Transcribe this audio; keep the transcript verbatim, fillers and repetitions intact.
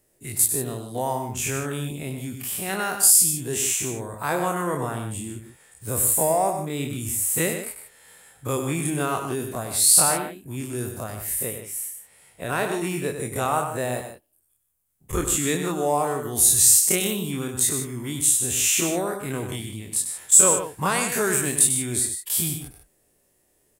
It's been a long journey and you cannot see the shore. I want to remind you, the fog may be thick, but we do not live by sight, we live by faith. And I believe that the God that put you in the water will sustain you until you reach the shore in obedience. So my encouragement to you is keep